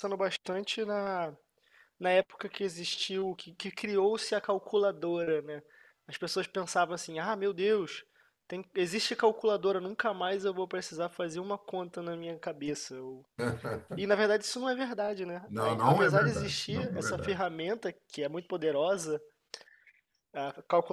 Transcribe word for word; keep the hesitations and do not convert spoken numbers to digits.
pensando bastante na, na época que existiu, que, que criou-se a calculadora, né? As pessoas pensavam assim, ah, meu Deus, tem, existe calculadora, nunca mais eu vou precisar fazer uma conta na minha cabeça. Ou- E na verdade isso não é verdade, né? Não, A- não é Apesar de verdade. Não existir é essa verdade. ferramenta que é muito poderosa, a